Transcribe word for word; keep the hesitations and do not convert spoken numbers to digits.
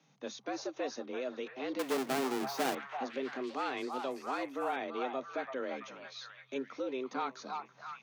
The specificity of the antigen-binding site has been combined with a wide variety of effector agents, including toxins.